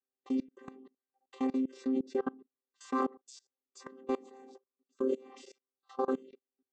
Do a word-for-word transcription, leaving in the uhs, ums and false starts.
Llwydion, ffawt, tangnefedd, fwyell, hoe.